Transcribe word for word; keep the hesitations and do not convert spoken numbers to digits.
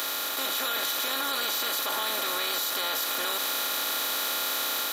The charge generally sits behind the raised desk. No